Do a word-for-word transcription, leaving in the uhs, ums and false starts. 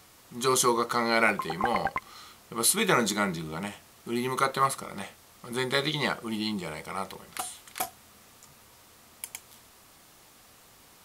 上昇が考えられてもやっぱ全ての時間軸がね売りに向かってますからね、全体的には売りでいいんじゃないかなと思います。